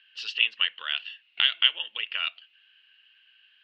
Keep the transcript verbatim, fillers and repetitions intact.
sustains my breath. I, I won't wake up.